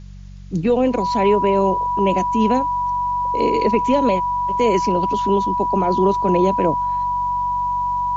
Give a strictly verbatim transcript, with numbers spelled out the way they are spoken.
yo en Rosario veo negativa. Eh, efectivamente, si nosotros fuimos un poco más duros con ella, pero